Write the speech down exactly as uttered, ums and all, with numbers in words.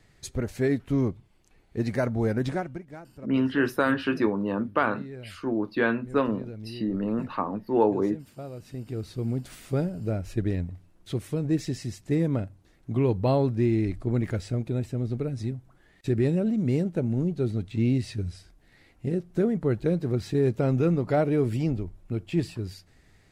Prefeito Edgar Bueno. Edgar, obrigado. 明治三十九年半属捐赠启明堂作为。 Eu sempre falo assim que eu sou muito fã da C B N. Sou fã desse sistema global de comunicação que nós temos no Brasil. A C B N alimenta muito as notícias. É tão importante você estar andando no carro e ouvindo notícias